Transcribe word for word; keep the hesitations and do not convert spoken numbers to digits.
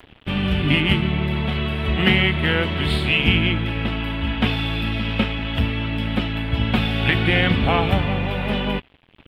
make up the sea. Let them part.